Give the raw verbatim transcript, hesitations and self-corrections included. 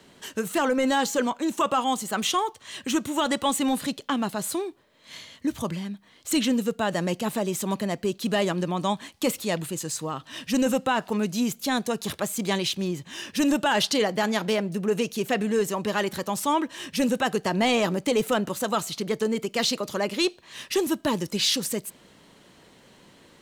Faire le ménage seulement une fois par an si ça me chante, je vais pouvoir dépenser mon fric à ma façon. Le problème, c'est que je ne veux pas d'un mec affalé sur mon canapé qui baille en me demandant qu'est-ce qu'il y a à bouffer ce soir. Je ne veux pas qu'on me dise « Tiens, toi qui repasses si bien les chemises ». Je ne veux pas acheter la dernière B M W qui est fabuleuse et on paiera les traites ensemble. Je ne veux pas que ta mère me téléphone pour savoir si je t'ai bien tonné, t'es caché contre la grippe. Je ne veux pas de tes chaussettes...